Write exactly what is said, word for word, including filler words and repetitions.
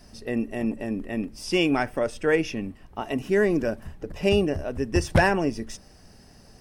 and and, and, and seeing my frustration uh, and hearing the, the pain that this family's experiencing.